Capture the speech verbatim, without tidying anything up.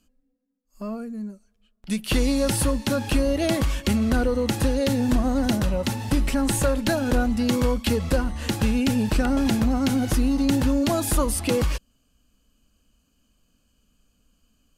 Aynen. Di sopra chiere e naro te mara di cansar darandi lo che da di calma si di uma soske